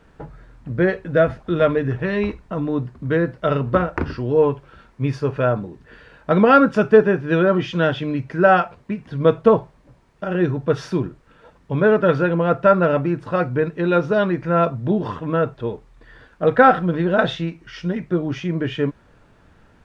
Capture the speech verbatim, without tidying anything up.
בדף למד-ה' עמוד ב', ארבע שורות מסוף העמוד. הגמרא מצטטת את דברי המשנה שאם נתלה פטמתו הרי הוא פסול. אומרת על זה הגמרא, תנא רבי יצחק בן אלעזר נתלה בוכנתו. על כך מביא רש"י שני פירושים בשם